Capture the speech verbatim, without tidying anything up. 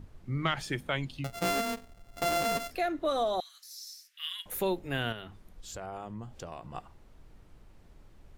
Massive thank you. Campos! Faulkner. Sam Dharma.